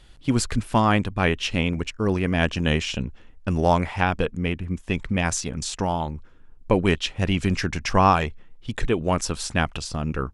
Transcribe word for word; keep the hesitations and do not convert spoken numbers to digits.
He was confined by a chain which early imagination and long habit made him think massy and strong, but which, had he ventured to try, he could at once have snapped asunder.